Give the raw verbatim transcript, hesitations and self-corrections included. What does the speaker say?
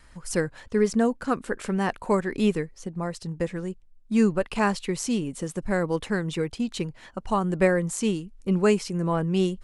"Oh, sir, there is no comfort from that quarter either," said Marston bitterly. "You but cast your seeds, as the parable terms your teaching, upon the barren sea, in wasting them on me.